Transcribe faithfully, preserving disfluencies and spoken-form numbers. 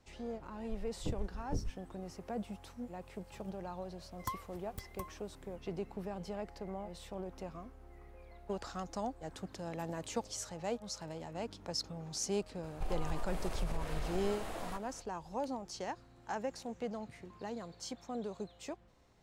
Je suis arrivée sur Grasse, je ne connaissais pas du tout la culture de la rose centifolia. C'est quelque chose que j'ai découvert directement sur le terrain. Au printemps, il y a toute la nature qui se réveille. On se réveille avec parce qu'on sait qu'il y a les récoltes qui vont arriver. On ramasse la rose entière avec son pédoncule. Là, il y a un petit point de rupture.